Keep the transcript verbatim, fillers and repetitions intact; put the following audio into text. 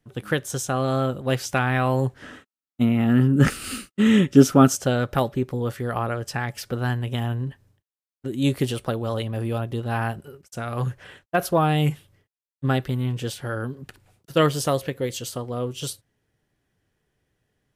the Kritzisella lifestyle and just wants to pelt people with your auto attacks. But then again, you could just play William if you want to do that. So that's why, in my opinion, just her Thor's Cell's pick rate's just so low. Just